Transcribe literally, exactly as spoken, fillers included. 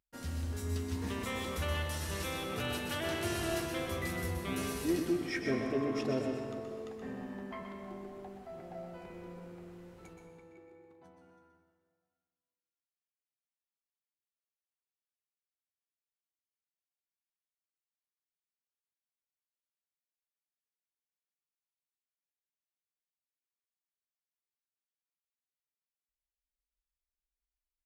E tudo espero que tenham gostado.